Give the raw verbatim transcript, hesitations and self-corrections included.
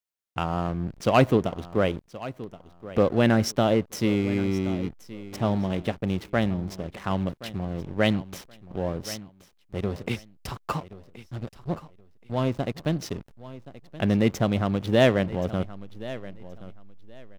Um, so I thought that was great. So I thought that was great. But when I started to tell my Japanese friends like how much my rent was, they'd always say, "It's taka." What? Why is that expensive? And then they'd tell me how much their rent was.